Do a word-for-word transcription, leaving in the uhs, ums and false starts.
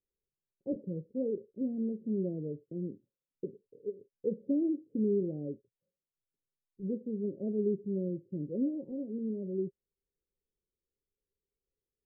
Okay, so yeah, I'm listening to all this, and it, it, it sounds to me like this is an evolutionary change. And no, I don't mean evolution.